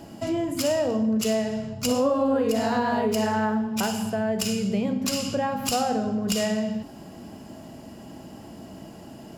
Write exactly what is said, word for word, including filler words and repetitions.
Dizer, ô mulher, oh, ia, ia, passa de dentro pra fora, ô mulher.